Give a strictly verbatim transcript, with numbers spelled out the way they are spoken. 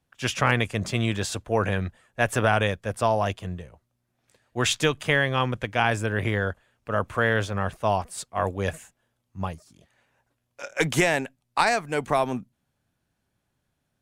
just trying to continue to support him. That's about it. That's all I can do. We're still carrying on with the guys that are here, but our prayers and our thoughts are with Mikey. Again, I have no problem